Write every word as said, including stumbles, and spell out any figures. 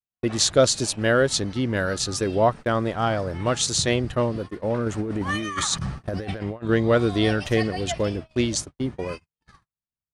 They discussed its merits and demerits as they walked down the aisle in much the same tone that the owners would have used had they been wondering whether the entertainment was going to please the people or